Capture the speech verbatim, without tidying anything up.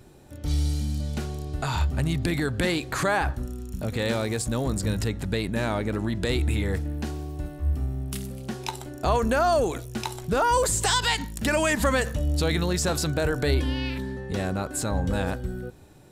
Ah, I need bigger bait. Crap. Okay, well, I guess no one's gonna take the bait now. I gotta rebait here. Oh no! No, stop it! Get away from it! So I can at least have some better bait. Yeah, not selling that.